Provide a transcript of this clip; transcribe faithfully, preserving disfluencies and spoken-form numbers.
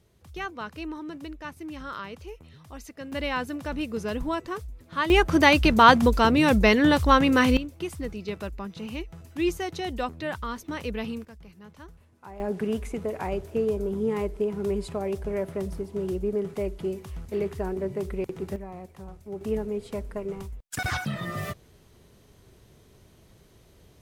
क्या वाकई मोहम्मद बिन कासिम यहाँ आए थे और सिकंदर आजम का भी गुजर हुआ था? हालिया खुदाई के बाद मुकामी और बैनुल अक़वामी माहिरीन किस नतीजे पर पहुँचे हैं? रिसर्चर डॉक्टर आसमा इब्राहिम का कहना था, आया ग्रीक्स इधर आए थे या नहीं आए थे? हमें हिस्टोरिकल रेफरेंसेस में ये भी मिलता है कि अलेक्जेंडर द ग्रेट इधर आया था, वो भी हमें चेक करना है।